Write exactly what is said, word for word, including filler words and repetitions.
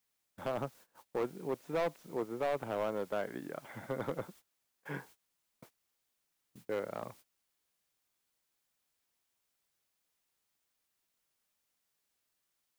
我我知道我知道台湾的代理啊，对啊，